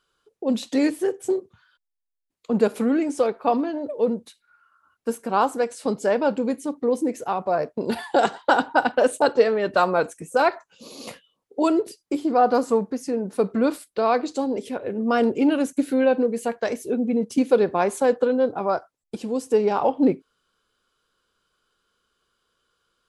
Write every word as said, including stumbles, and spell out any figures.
und still sitzen und der Frühling soll kommen und das Gras wächst von selber, du willst doch bloß nichts arbeiten. Das hat er mir damals gesagt. Und ich war da so ein bisschen verblüfft da gestanden. Ich, mein inneres Gefühl hat nur gesagt, da ist irgendwie eine tiefere Weisheit drinnen, aber ich wusste ja auch nichts.